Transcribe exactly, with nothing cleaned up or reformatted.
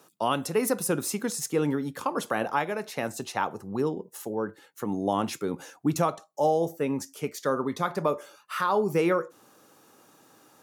On today's episode of Secrets to Scaling Your E-commerce Brand, I got a chance to chat with Will Ford from LaunchBoom. We talked all things Kickstarter. We talked about how they are